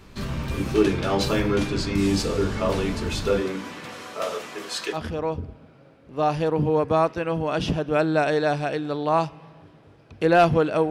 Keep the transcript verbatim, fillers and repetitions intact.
including Alzheimer's disease. Other colleagues are studying uh, آخره ظاهره وباطنه وأشهد أن لا إله إلا الله إله الأول